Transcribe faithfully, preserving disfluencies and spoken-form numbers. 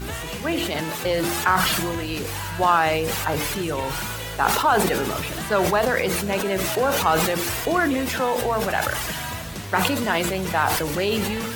situation is actually why I feel that positive emotion. So whether it's negative or positive or neutral or whatever, recognizing that the way you